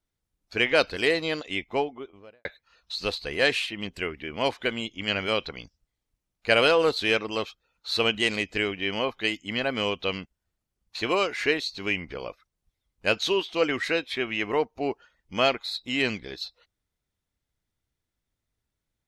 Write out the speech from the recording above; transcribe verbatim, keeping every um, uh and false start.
Фрегат «Ленин» и «Колг Варяг» с настоящими трехдюймовками и минометами. Каравелла «Свердлов» с самодельной трехдюймовкой и минометом. Всего шесть вымпелов. Отсутствовали ушедшие в Европу Маркс и Энгельс